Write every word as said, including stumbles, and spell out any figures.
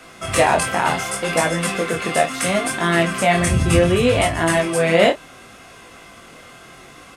Gabcast, a Gab Newspaper production. I'm Cameron Healy, and I'm with